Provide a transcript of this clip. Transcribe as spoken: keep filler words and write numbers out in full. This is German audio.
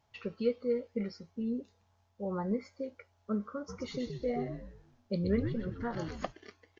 Er studierte Philosophie, Romanistik und Kunstgeschichte in München und Paris.